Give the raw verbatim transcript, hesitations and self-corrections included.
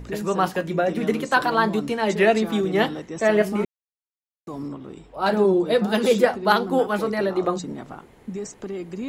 Terus gue mas ganti baju. Jadi kita akan lanjutin aja reviewnya. Kalian lihat sendiri. Aduh, eh bukan meja, bangku maksudnya, lihat di bangku.